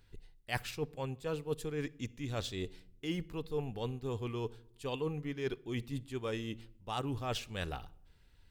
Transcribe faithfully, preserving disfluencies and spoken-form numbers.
একশো পঞ্চাশ বছরের ইতিহাসে এই প্রথম বন্ধ হল চলনবিলের ঐতিহ্যবাহী বারুহাস মেলা।